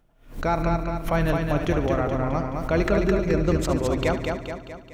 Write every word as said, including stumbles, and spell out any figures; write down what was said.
കാരണം ഫൈനൽ മറ്റൊരു പോരാട്ടമാണ്. കളിക്കളത്തിൽ എന്തും സംഭവിക്കാം.